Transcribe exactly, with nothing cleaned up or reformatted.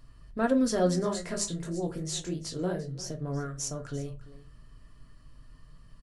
Mademoiselle is not accustomed to walk in the streets alone, said Morin sulkily.